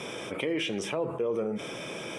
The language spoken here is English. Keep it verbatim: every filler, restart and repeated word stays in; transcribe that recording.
applications help build an